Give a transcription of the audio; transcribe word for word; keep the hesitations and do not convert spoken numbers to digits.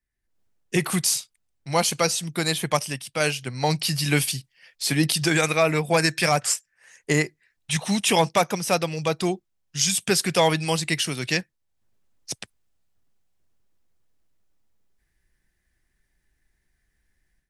Écoute, moi je sais pas si tu me connais, je fais partie de l'équipage de Monkey D. Luffy, celui qui deviendra le roi des pirates. Et du coup, tu rentres pas comme ça dans mon bateau juste parce que t'as envie de manger quelque chose, ok?